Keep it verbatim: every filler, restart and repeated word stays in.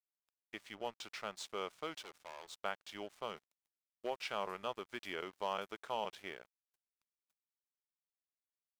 If you want to transfer photo files back to your phone, watch our another video via the card here.